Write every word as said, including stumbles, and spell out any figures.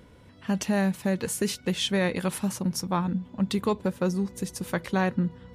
Hatter fällt es sichtlich schwer, ihre Fassung zu wahren, und die Gruppe versucht, sich zu verkleiden,